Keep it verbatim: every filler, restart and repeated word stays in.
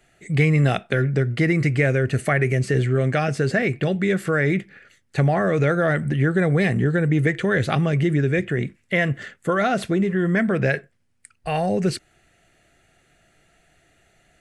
gaining up. They're they're getting together to fight against Israel. And God says, hey, don't be afraid. Tomorrow they're going you're going to win. You're going to be victorious. I'm going to give you the victory. And for us, we need to remember that all this